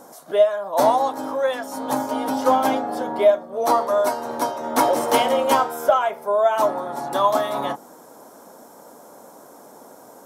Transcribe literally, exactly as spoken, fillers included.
Spent all of Christmas Eve trying to get warmer, while standing outside for hours knowing